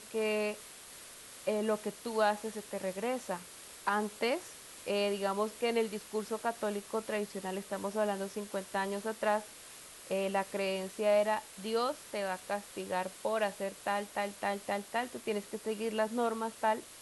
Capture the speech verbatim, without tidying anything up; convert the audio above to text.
que eh, lo que tú haces se te regresa. Antes, eh, digamos que en el discurso católico tradicional, estamos hablando cincuenta años atrás, eh, la creencia era: Dios te va a castigar por hacer tal, tal, tal, tal, tal, tú tienes que seguir las normas, tal,